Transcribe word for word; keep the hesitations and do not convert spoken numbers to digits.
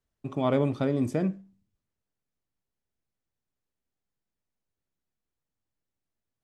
منكم قريبة من خليل الإنسان.